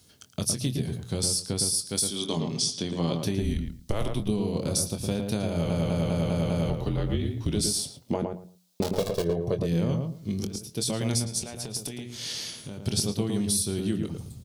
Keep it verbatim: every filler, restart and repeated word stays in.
atsakyti, kas, kas, kas jūs dominas. Tai va, tai perduodu estafetę kolegai, kuris man kartą jau padėjo vesti tiesioginės transliacijas, tai pristatau jums Julių.